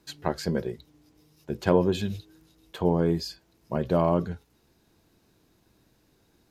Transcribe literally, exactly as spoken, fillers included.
proximity. The television, toys, my dog.